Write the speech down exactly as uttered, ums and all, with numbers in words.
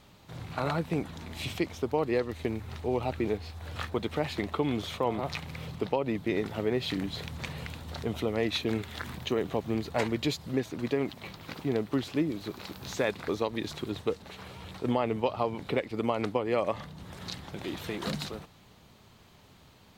And I think if you fix the body, everything, all happiness or depression comes from uh-huh. the body being having issues, inflammation, joint problems, and we just miss it. We don't, you know, Bruce Lee said it was obvious to us, but the mind and bo- how connected the mind and body are. Look at your feet, Wesley.